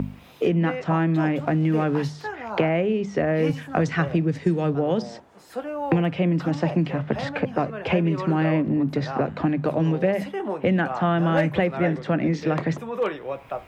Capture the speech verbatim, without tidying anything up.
In that time, I, I knew I was gay, so I was happy with who I was. When I came into my second cap, I just like came into my own and just like kind of got on with it. In that time, I played for the under twenties, like I